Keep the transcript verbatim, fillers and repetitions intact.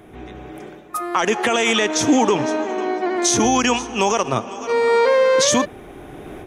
അടുക്കളയിലെ ചൂടും ചൂരും നുകർന്ന്